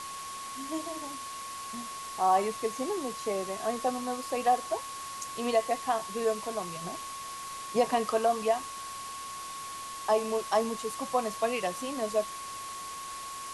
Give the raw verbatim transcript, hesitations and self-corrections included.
Ay, es que el cine es muy chévere. A mí también me gusta ir harto. Y mira que acá, yo vivo en Colombia, ¿no? Y acá en Colombia hay, mu- hay muchos cupones para ir al cine. O sea,